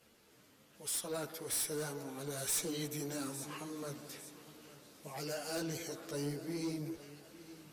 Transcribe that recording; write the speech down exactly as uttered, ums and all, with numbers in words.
والصلاة والسلام على سيدنا محمد وعلى آله الطيبين